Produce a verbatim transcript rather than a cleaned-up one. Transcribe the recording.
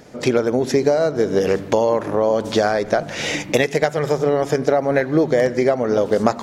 Estilos de música, desde el pop, rock, jazz y tal. En este caso nosotros nos centramos en el blues, que es, digamos, lo que más